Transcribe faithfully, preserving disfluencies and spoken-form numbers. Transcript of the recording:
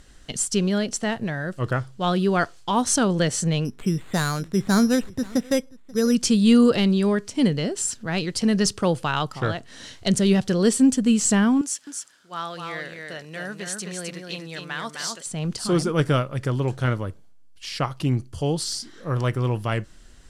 It stimulates that nerve. Okay. While you are also listening to sounds. The sounds are specific really to you and your tinnitus, right? Your tinnitus profile, call sure. it. And so you have to listen to these sounds while, while you're, the, nerve the nerve is stimulated, stimulated in your in mouth, your mouth at the same time. So is it like a like a little kind of like shocking pulse or like a little vibe?